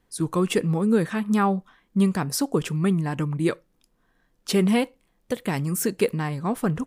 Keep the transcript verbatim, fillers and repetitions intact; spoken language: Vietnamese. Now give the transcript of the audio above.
Dù câu chuyện mỗi người khác nhau, nhưng cảm xúc của chúng mình là đồng điệu. Trên hết, tất cả những sự kiện này góp phần thúc